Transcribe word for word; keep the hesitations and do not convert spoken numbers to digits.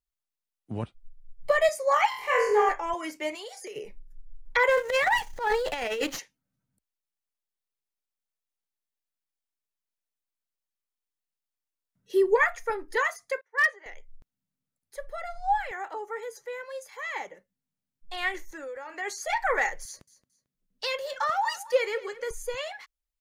What? But his life has not always been easy. At a very funny age... he worked from dusk to president to put a lawyer over his family's head and food on their cigarettes. And he always did it with the same